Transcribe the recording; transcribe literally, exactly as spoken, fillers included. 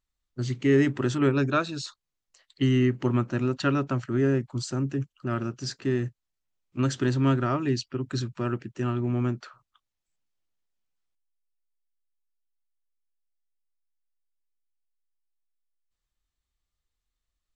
Así que di, por eso le doy las gracias y por mantener la charla tan fluida y constante. La verdad es que una experiencia muy agradable y espero que se pueda repetir en algún momento.